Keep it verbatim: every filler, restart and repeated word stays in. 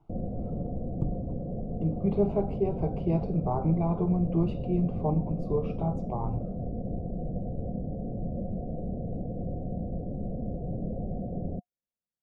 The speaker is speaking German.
Im Güterverkehr verkehrten Wagenladungen durchgehend von und zur Staatsbahn.